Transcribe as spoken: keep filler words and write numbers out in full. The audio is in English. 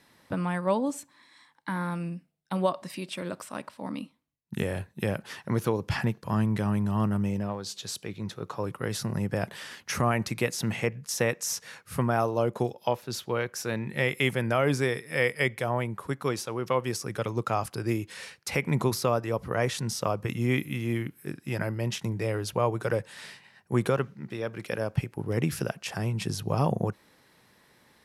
and my roles, um, and what the future looks like for me. Yeah, yeah. And with all the panic buying going on, I mean, I was just speaking to a colleague recently about trying to get some headsets from our local Officeworks, and even those are, are going quickly. So we've obviously got to look after the technical side, the operations side. But you, you, you know, mentioning there as well, we got to, we got to be able to get our people ready for that change as well.